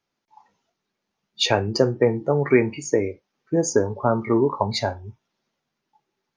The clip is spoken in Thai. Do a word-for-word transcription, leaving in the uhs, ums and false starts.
ฉันจำเป็นต้องเรียนพิเศษเพื่อเสริมความรู้ของฉัน